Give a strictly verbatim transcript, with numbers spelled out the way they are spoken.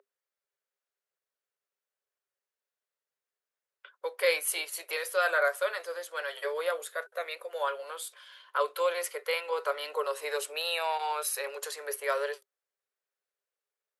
Ok, sí, sí, tienes toda la razón. Entonces, bueno, yo voy a buscar también como algunos autores que tengo, también conocidos míos, eh, muchos investigadores